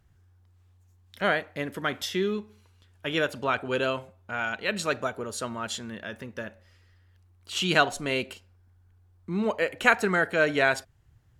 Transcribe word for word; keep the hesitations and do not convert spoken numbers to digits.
All right, and for my two, I gave that to Black Widow. Uh, yeah, I just like Black Widow so much, and I think that she helps make more Captain America, yes,